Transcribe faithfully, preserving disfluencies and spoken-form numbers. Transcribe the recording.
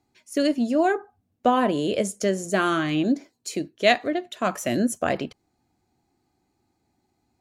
So if your body is designed to get rid of toxins by detoxifying,